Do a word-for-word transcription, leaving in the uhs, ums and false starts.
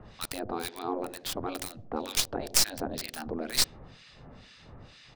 Tietoa ei voi olla, niin sovelletaan talousta itseensä, niin siitä tulee riski.